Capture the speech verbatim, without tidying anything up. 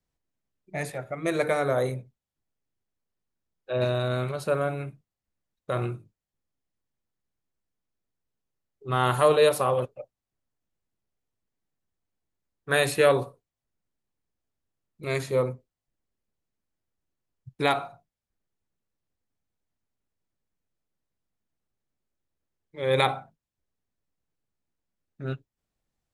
ماشي، هكمل لك انا لعيب. آه مثلا، كان، ما احاول ايه صعبة. ماشي يلا. ماشي يلا. لا. آه لا. مم.